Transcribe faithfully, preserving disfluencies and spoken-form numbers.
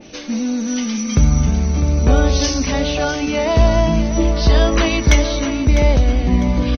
我睁开双眼，想你在身边。